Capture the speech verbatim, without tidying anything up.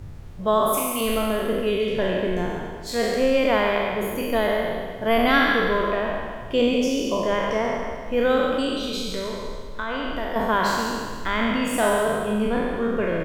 Boxing നിയമങ്ങൾക്ക് കീഴിൽ കളിക്കുന്ന ശ്രദ്ധേയരായ ഗുസ്തിക്കാരർ റെനാ Kubota, Kenichi Ogata, Hiroki Shishido, I Takahashi, Andy Souwer എന്നിവർ ഉൾപ്പെടുന്നു.